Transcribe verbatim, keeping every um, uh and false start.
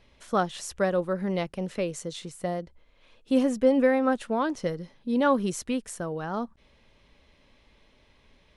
Flush spread over her neck and face as she said, "He has been very much wanted. You know he speaks so well."